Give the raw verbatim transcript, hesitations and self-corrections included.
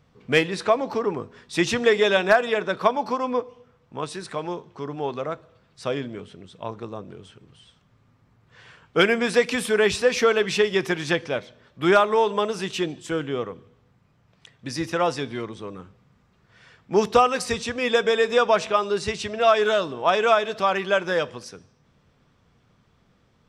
Meclis kamu kurumu. Seçimle gelen her yerde kamu kurumu. Ama siz kamu kurumu olarak sayılmıyorsunuz, algılanmıyorsunuz. Önümüzdeki süreçte şöyle bir şey getirecekler. Duyarlı olmanız için söylüyorum. Biz itiraz ediyoruz ona. Muhtarlık seçimi ile belediye başkanlığı seçimini ayıralım. Ayrı ayrı tarihlerde yapılsın.